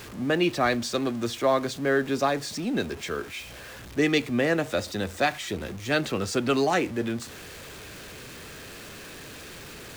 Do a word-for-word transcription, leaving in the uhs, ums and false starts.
many times some of the strongest marriages I've seen in the church. They make manifest in affection, a gentleness, a delight that is